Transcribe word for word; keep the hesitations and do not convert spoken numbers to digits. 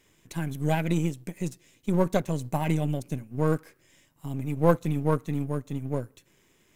times gravity. His, his, he worked out till his body almost didn't work. Um, and he worked and he worked and he worked and he worked.